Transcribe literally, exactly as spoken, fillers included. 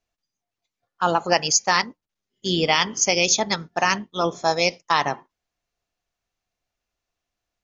A l'Afganistan i Iran segueixen emprant l'alfabet àrab.